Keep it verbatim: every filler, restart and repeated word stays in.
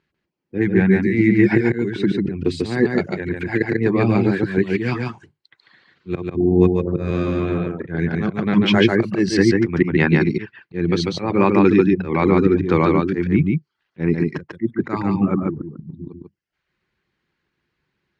طيب يعني دي دي حاجة كويسة جدًا، بس ع يعني في حاجة تانية بقى عايز آخد رأيِك فيها، لو آآ يعني أنا أنا مش عارف أبدأ إزاي التمارين، يعني يعني إيه، يعني مثلًا ألعب العضلة دي أو العضلة دي أو العضلة دي فاهمني؟ يعني التركيز بتاعهم